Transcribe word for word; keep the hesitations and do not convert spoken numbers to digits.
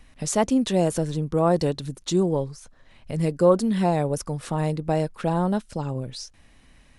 Her satin dress was embroidered with jewels, and her golden hair was confined by a crown of flowers.